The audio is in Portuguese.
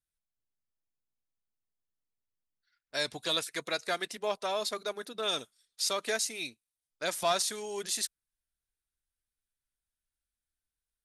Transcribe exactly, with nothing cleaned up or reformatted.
É porque ela fica praticamente imortal, só que dá muito dano. Só que assim, é fácil de se